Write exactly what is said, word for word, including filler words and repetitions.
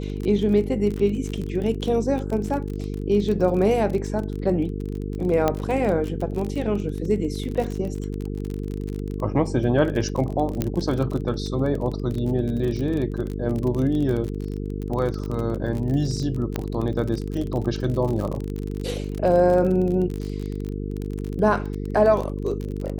et je mettais des playlists qui duraient quinze heures comme ça et je dormais avec ça toute la nuit. Mais après, euh, je vais pas te mentir, hein, je faisais des super siestes. Franchement, c'est génial et je comprends. Du coup, ça veut dire que tu as le sommeil entre guillemets léger et qu'un bruit euh, qui pourrait être euh, nuisible pour ton état d'esprit t'empêcherait de dormir alors. Euh... Bah, alors,